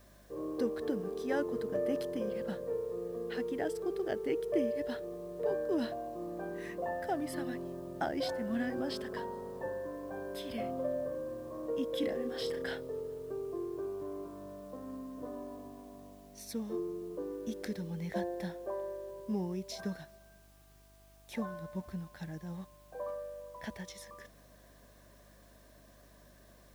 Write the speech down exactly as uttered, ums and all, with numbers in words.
毒と向き合うことができていれば、吐き出すことができていれば、僕は神様に愛してもらえましたか？きれいに生きられましたか？そう幾度も願ったもう一度が、今日の僕の体を形作る。